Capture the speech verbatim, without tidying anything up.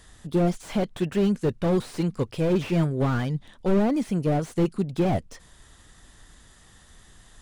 Guests had to drink the toasting Caucasian wine or anything else they could get.